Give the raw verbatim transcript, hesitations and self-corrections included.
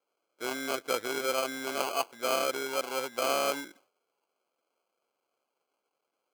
ثم كثيرا من الأحبار والرهبان